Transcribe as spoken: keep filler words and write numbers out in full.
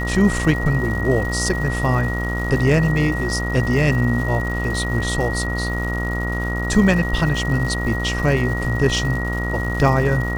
Too frequent rewards signify that the enemy is at the end of his resources. Too many punishments betray a condition of dire